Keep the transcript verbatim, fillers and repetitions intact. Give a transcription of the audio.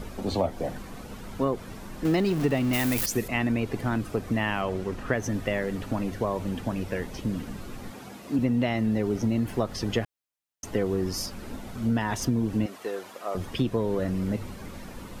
What was left there? Well, many of the dynamics that animate the conflict now were present there in twenty twelve and twenty thirteen. Even then, there was an influx of jihadists, there was mass movement of, of people and